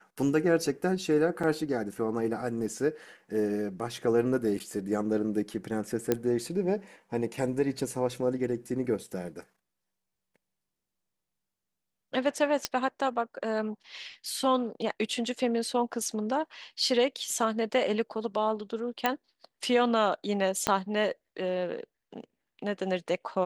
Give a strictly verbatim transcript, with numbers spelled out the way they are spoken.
Bunda gerçekten şeyler karşı geldi. Fiona ile annesi e, başkalarını değiştirdi. Yanlarındaki prensesleri değiştirdi ve hani kendileri için savaşmaları gerektiğini gösterdi. Evet, evet, ve hatta bak, em, son ya üçüncü filmin son kısmında Shrek sahnede eli kolu bağlı dururken Fiona yine sahne, e, ne denir,